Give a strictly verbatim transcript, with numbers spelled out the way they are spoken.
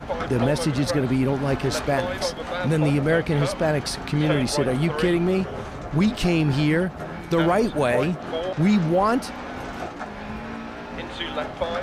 The message is going to be you don't like Hispanics. And then the American Hispanics community said, are you kidding me? We came here the right way. We want